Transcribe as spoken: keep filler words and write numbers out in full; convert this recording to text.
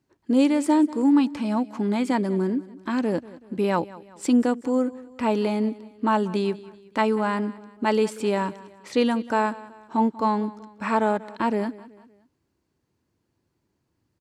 नैरोजा गु मायथाइयाव खुंनाय जादोंमोन आरो बेयाव Singapore, Thailand, Maldives, Taiwan, Malaysia, Sri Lanka, Hong Kong, Bharat आरो